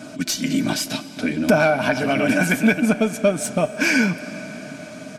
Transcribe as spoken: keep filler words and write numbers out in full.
打ち入りましたというのが始まるんですね。そうそうそう。